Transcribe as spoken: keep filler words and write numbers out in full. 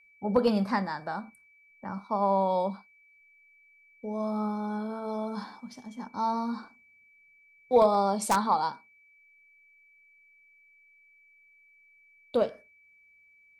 我不给你太难的。然后我我想想啊，我想好了。对。